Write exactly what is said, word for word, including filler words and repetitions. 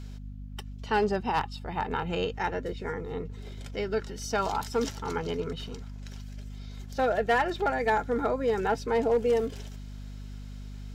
tons of hats for Hat Not Hate out of this yarn, and they looked so awesome on my knitting machine. So that is what I got from Hobium. That's my Hobium